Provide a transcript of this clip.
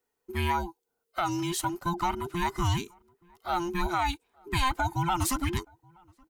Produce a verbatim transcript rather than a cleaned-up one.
बेयाव आंनि समखौ गारनो फैयाखै। आं बेवहाय बे फावखौ लानोसो फैदों।